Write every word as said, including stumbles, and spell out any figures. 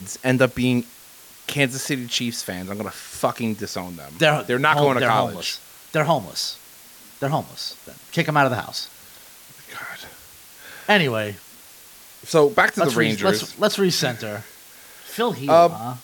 end up being Kansas City Chiefs fans, I'm gonna fucking disown them. They're they're not home, going to they're college. Homeless. They're homeless. They're homeless. Kick them out of the house. God. Anyway, so back to the Rangers. Re- let's let's recenter. Phil Healy, um, huh?